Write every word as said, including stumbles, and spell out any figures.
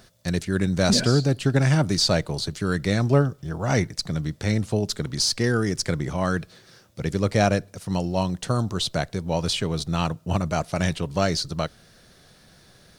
And if you're an investor, yes. that you're going to have these cycles. If you're a gambler, you're right. It's going to be painful. It's going to be scary. It's going to be hard. But if you look at it from a long-term perspective, while this show is not one about financial advice, it's about